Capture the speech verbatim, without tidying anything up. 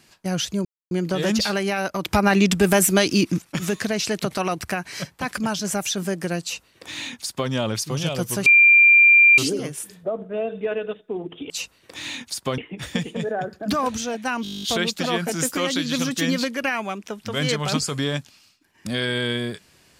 Ja już nie umiem dodać, Pięć? ale ja od pana liczby wezmę i wykreślę totolotka. Tak marzę zawsze wygrać. Wspaniale, wspaniale. Może to coś jest. Dobrze, biorę do spółki. Wspaniale. Dobrze, dam panu trochę, tylko ja nigdy w życiu nie wygrałam. To, to będzie można sobie... Yy...